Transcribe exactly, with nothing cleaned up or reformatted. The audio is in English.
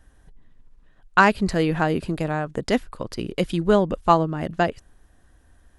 I can tell you how you can get out of the difficulty, if you will but follow my advice.